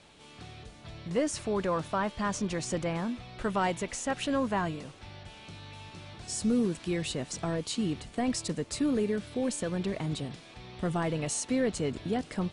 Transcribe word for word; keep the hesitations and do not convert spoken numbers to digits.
This four-door, five-passenger sedan provides exceptional value. Smooth gear shifts are achieved thanks to the two liter four-cylinder engine, providing a spirited yet complete